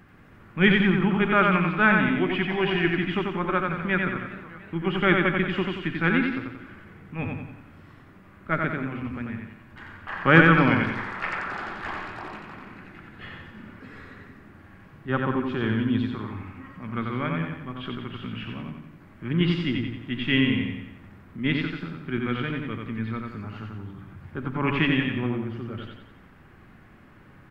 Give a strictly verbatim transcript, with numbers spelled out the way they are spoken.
Но если в двухэтажном здании общей площадью пятьсот квадратных метров выпускают по пятьсот специалистов, ну, как это можно понять? Поэтому я поручаю министру образования Бахытжан Турсуновичу внести в течение месяца предложение по оптимизации наших вузов. Это поручение главы государства.